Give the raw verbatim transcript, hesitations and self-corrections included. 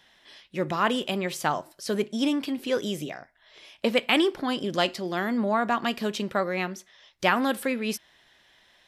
your body and yourself so that eating can feel easier. If at any point you'd like to learn more about my coaching programs, download free resources,